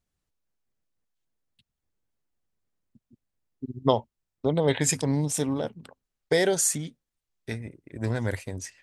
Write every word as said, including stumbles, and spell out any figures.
No, de una emergencia con un celular, no. Pero sí eh, de una emergencia.